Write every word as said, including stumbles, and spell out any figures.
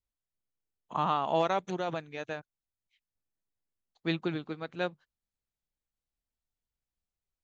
हाँ, ऑरा पूरा बन गया था। बिल्कुल बिल्कुल, मतलब